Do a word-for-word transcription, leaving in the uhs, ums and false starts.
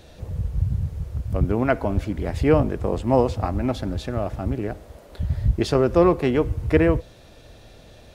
donde hubo una conciliación, de todos modos, al menos en el seno de la familia, y sobre todo lo que yo creo